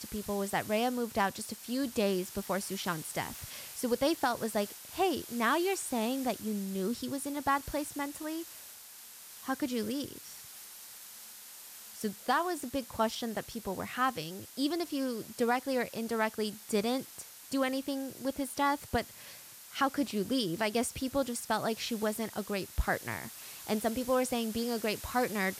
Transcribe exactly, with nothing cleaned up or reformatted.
to people was that Rhea moved out just a few days before Sushant's death. So what they felt was like, hey, now you're saying that you knew he was in a bad place mentally? How could you leave? So that was a big question that people were having, even if you directly or indirectly didn't do anything with his death. But how could you leave? I guess people just felt like she wasn't a great partner. And some people were saying being a great partner